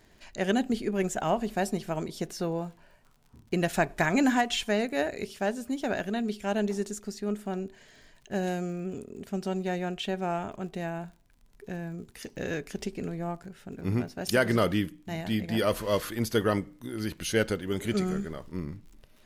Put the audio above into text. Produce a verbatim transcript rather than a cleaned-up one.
Erinnert mich übrigens auch, ich weiß nicht, warum ich jetzt so in der Vergangenheit schwelge, ich weiß es nicht, aber erinnert mich gerade an diese Diskussion von, ähm, von Sonja Joncheva und der ähm, äh, Kritik in New York von irgendwas. Mhm. Weißt ja, du, genau, die, naja, die, die auf, auf Instagram sich beschwert hat über einen Kritiker, mhm. genau. Mhm.